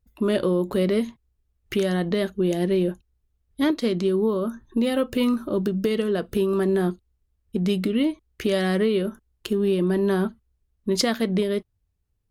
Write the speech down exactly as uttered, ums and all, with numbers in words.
me o kwede pyera adek wiye aryo ento i dye wor lyero piny obedo lapiny manok i digri pyera aryo ki wiye manok ni caka diki